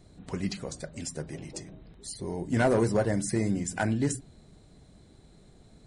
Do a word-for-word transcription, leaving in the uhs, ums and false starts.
political instability. So, in other words, what I'm saying is, unless